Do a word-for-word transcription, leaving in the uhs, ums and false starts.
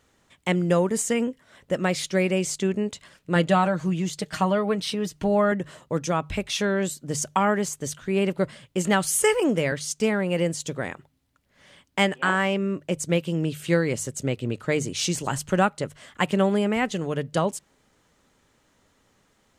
am noticing that my straight A student, my daughter who used to color when she was bored or draw pictures, this artist, this creative girl, is now sitting there staring at Instagram. And yeah. I'm, it's making me furious. It's making me crazy. She's less productive. I can only imagine what adults